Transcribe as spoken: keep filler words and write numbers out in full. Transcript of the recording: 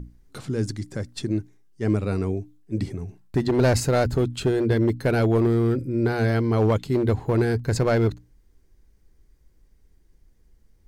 ክፍለ ዝግጅታችን ያመራነው እንዲህ ነው። የጅምላ ስርዓቶች እንደሚከናወኑና ያማዋኪ እንደሆነ ከሰብአዊ መብት